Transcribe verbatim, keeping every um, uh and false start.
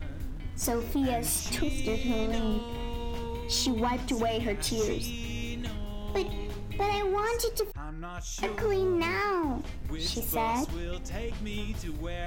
Sophia's twisted her ring. She wiped away her tears. But, but I wanted to I'm not sure quickly now, she said. Will take me to where